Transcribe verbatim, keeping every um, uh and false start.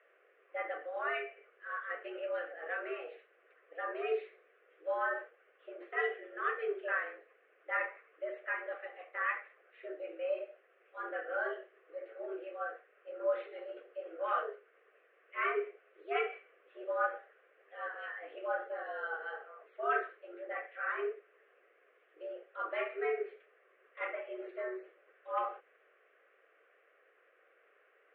that the boy, uh, I think he was Ramesh, Ramesh was himself not inclined that this kind of an attack should be made on the girl with whom he was emotionally involved. And yet he was, uh, he was uh, forced into that crime. The abetment at the instance of